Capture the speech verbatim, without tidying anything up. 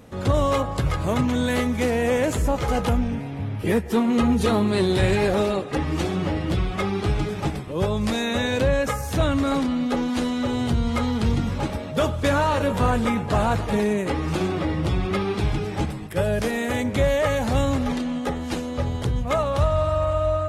हम लेंगे सौ कदम ये तुम जो मिले हो ओ मेरे सनम, दो प्यार वाली बातें करेंगे